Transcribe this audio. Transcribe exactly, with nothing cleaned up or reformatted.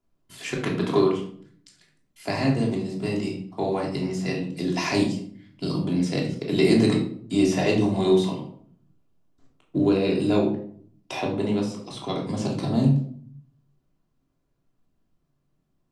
في شركة بترول. فهذا بالنسبة لي هو المثال الحي للأب المثالي اللي قدر يساعدهم ويوصلوا. ولو تحبني بس أذكر مثل كمان.